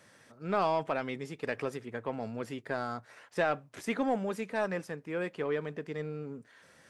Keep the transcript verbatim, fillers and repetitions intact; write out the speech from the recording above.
No, para mí ni siquiera clasifica como música. O sea, sí como música en el sentido de que obviamente tienen